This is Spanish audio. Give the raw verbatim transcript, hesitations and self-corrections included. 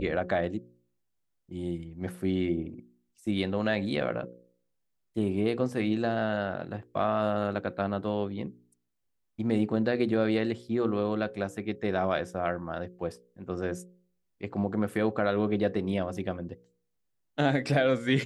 que era Kaelit, y me fui siguiendo una guía, ¿verdad? Llegué, conseguí la, la espada, la katana, todo bien. Y me di cuenta de que yo había elegido luego la clase que te daba esa arma después. Entonces, es como que me fui a buscar algo que ya tenía, básicamente. Ah, claro, sí.